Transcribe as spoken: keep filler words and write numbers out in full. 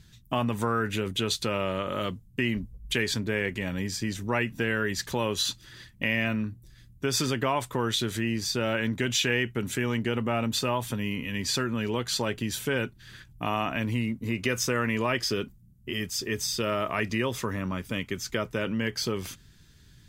on the verge of just uh, uh, being Jason Day again. He's he's right there. He's close. And this is a golf course, if he's uh, in good shape and feeling good about himself, and he and he certainly looks like he's fit, uh, and he, he gets there and he likes it, it's it's uh, ideal for him, I think. It's got that mix of